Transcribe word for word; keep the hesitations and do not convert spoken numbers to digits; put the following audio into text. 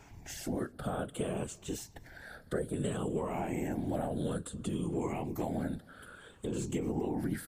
short podcast, just breaking down where I am, what I want to do, where I'm going, and just give a little refresh.